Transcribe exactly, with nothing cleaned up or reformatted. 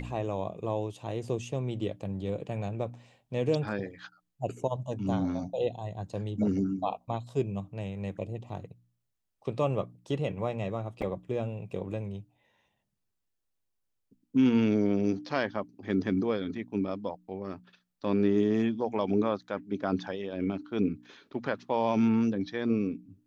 ไทยเราอะเราใช้ Social Media กันเยอะ ดังนั้นแบบในเรื่องใช่ของครับ แพลตฟอร์มตอื่าง ๆ แล้วก็ม เอไออาจจะมีแบบบทอือฮึ บาทมากขึ้นเนาะในในประเทศไทย คุณต้นแบบคิดเห็นว่ายังไงบ้างครับเกี่ยวกับเรื่องเกี่ยวกับเรื่องนี้? อืม ใช่ครับ เห็น เห็นด้วยอย่างที่คุณบาสบอก เพราะว่าตอนนี้โลกเรามันก็กลับมีการใช้เอไอมากขึ้น ทุกแพลตฟอร์ม อย่างเช่น